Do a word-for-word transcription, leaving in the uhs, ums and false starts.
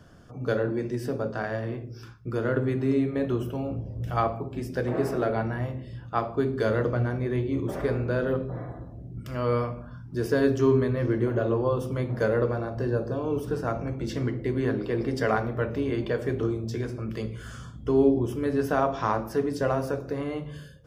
गरड़ विधि से बताया है। गरड़ विधि में दोस्तों आपको किस तरीके से लगाना है, आपको एक गरड़ बनानी रहेगी। उसके अंदर जैसे जो मैंने वीडियो डाला हुआ उसमें एक गरड़ बनाते जाते हैं और उसके साथ में पीछे मिट्टी भी हल्की हल्की चढ़ानी पड़ती है, एक या फिर दो इंच के समथिंग। तो उसमें जैसे आप हाथ से भी चढ़ा सकते हैं